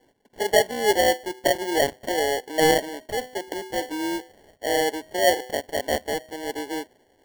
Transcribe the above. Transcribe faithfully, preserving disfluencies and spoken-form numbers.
Per dire tuttavia che in questo tipo di ricerca che ha dato